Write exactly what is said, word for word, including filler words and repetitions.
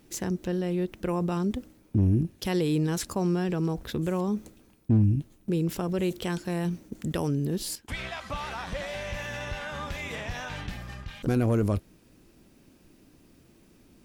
exempel är ju ett bra band. Mm. Kalinas kommer, de är också bra. Mm. Min favorit kanske är Donnus. Men har det varit